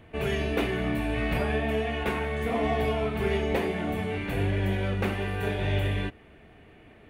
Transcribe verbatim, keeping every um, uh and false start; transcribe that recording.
With you, everything.